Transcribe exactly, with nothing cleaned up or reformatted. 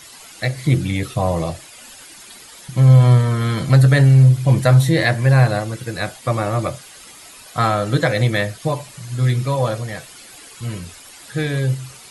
Active Recall เหรออืมมันจะเป็นผมจำชื่อแอปไม่ได้แล้วมันจะเป็นแอปประมาณว่าแบบอ่ารู้จักอันนี้ไหมพวก Duolingo อะไรพวกเนี้ยอืมคือ